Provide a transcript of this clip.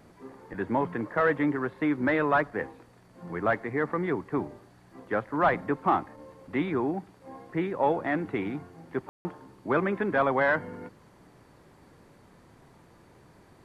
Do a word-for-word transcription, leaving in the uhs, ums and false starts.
It is most encouraging to receive mail like this. We'd like to hear from you, too. Just write DuPont, D U P O N T, DuPont, Wilmington, Delaware,